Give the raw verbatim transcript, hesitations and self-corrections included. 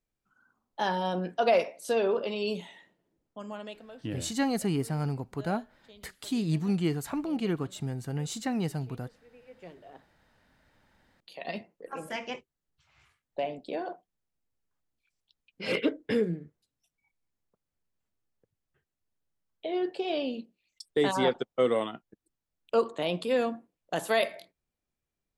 Um, okay, so anyone want to make a motion? 예. 시장에서 예상하는 것보다 특히 이 분기에서 삼 분기를 거치면서는 시장 예상보다 Okay. I'll second. Thank you. Okay. Stacey, uh, you have to vote on it. Oh, thank you. That's right.